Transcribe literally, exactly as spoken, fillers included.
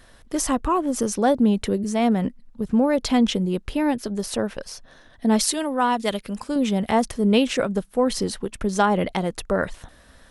This hypothesis led me to examine with more attention the appearance of the surface, and I soon arrived at a conclusion as to the nature of the forces which presided at its birth.